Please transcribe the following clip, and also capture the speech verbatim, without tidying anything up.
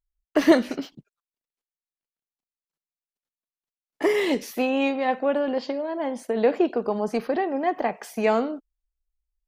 Sí, me acuerdo, lo llevaban al zoológico como si fueran una atracción.